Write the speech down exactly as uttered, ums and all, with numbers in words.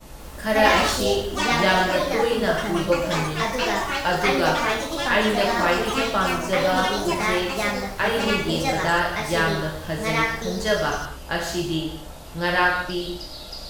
ꯈꯔ ꯑꯁꯤ ꯌꯥꯝꯅ ꯇꯣꯏꯅ ꯎꯕ ꯐꯪꯏ ꯑꯗꯨꯒ ꯑꯩꯅ ꯈ꯭ꯋꯥꯏꯗꯒꯤ ꯄꯥꯝꯖꯕ ꯎꯆꯦꯛ ꯑꯩꯅ ꯌꯦꯡꯕꯗ ꯌꯥꯝꯅ ꯐꯖꯩ ꯈꯟꯖꯕ ꯑꯁꯤꯗꯤ ꯉꯥꯔꯥꯛꯄꯤ